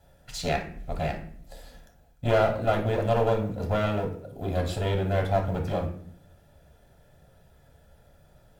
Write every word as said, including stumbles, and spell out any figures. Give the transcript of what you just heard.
Yeah, okay. Yeah, like we another one as well, we had Sinead in there talking about the un-